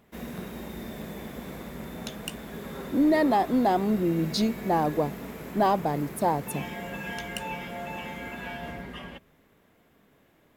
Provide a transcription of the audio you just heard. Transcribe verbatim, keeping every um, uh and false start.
Nne na nna m riri ji na agwa n'abalị tata.